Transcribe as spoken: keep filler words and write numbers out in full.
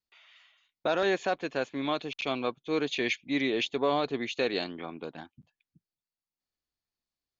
برای ثبت تصمیماتشان و به طور چشمگیری اشتباهات بیشتری انجام دادند.